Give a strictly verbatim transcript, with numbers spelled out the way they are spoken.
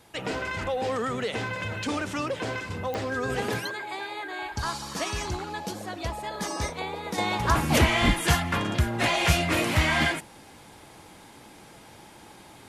Oh, Rudy, tutti frutti, oh, Rudy.